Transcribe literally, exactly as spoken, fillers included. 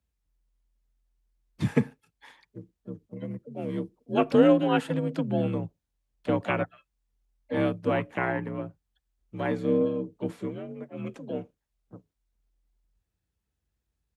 O filme é muito bom. E o o ator eu não acho ele muito bom não, que é o cara é, do iCarly lá. Mas o o filme é é muito bom.